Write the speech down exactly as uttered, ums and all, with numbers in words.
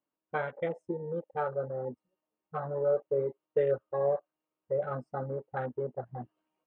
هر کسی می‌تواند آن را به دلخواه به آسانی تغییر دهد.